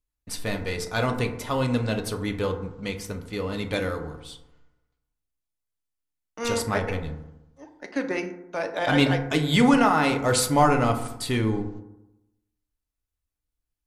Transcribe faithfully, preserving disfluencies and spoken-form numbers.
fan base. I don't think telling them that it's a rebuild makes them feel any better or worse. Just my opinion. It could be, but I, I mean, I, I, you and I are smart enough to